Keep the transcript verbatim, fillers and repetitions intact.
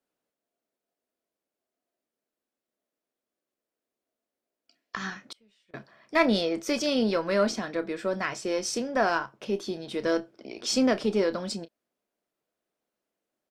啊，确实。那你最近有没有想着，比如说哪些新的 K T，你觉得呃新的 K T 的东西你